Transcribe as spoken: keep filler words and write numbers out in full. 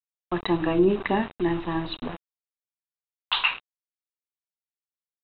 wa Tanganyika na Zanzibar.